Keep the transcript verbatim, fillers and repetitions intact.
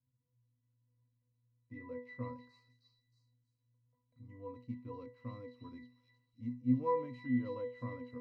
the electronics. And you want to keep the electronics where they, you, you want to make sure your electronics are